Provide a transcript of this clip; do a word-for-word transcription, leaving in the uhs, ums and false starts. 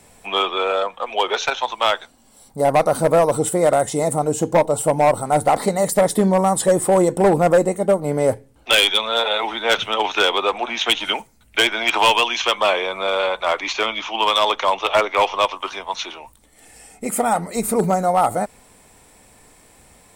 om er uh, een mooie wedstrijd van te maken. Ja, wat een geweldige sfeeractie hè, van de supporters vanmorgen. Als dat geen extra stimulans geeft voor je ploeg, dan weet ik het ook niet meer. Nee, dan uh, hoef je het nergens meer over te hebben. Dat moet iets met je doen. Deed in ieder geval wel iets met mij. En uh, nou, die steun die voelen we aan alle kanten. Eigenlijk al vanaf het begin van het seizoen. Ik, vraag, ik vroeg mij nou af, hè.